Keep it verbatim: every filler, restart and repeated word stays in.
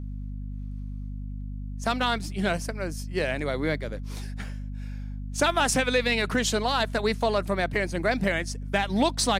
Sometimes, you know, sometimes, yeah, anyway, we won't go there. Some of us have living a Christian life that we followed from our parents and grandparents that looks like